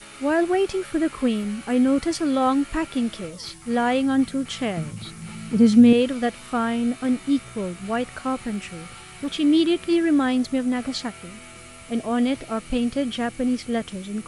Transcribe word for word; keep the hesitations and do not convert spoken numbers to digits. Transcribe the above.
While waiting for the Queen, I noticed a long packing case lying on two chairs. It is made of that fine, unequaled white carpentry which immediately reminds me of Nagasaki, and on it are painted Japanese letters in